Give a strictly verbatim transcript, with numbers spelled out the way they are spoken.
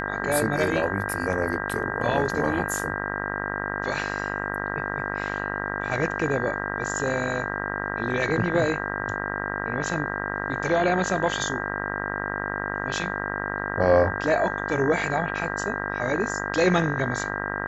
حكايه صدق المراقي. العبيط اللي انا جبته اه عملت معاه وتولد. حادثة. ف... حاجات كده بقى. بس آه، اللي بيعجبني بقى ايه، يعني مثلا بيتريقوا عليا مثلا ما بعرفش اسوق، ماشي، اه. تلاقي اكتر واحد عمل حادثه حوادث تلاقي مانجا مثلا.